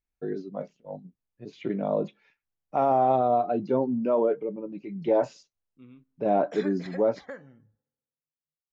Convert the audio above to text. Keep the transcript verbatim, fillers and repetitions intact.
areas of my film history knowledge. Uh, I don't know it, but I'm going to make a guess mm-hmm. that it is West